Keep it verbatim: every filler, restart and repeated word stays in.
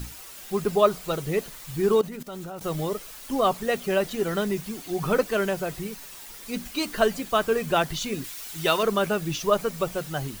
Football स्पर्धेत विरोधी संघासमोर तू आपल्या खेळाची रणनीती उघड करण्यासाठी इतकी खालची पातळी गाठशील यावर माझा विश्वासच बसत नाही.